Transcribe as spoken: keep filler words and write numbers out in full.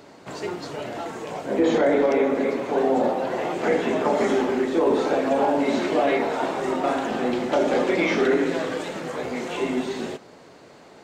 And just for anybody looking for printed copies of the results, they are on display at the back of the photo finish room, which is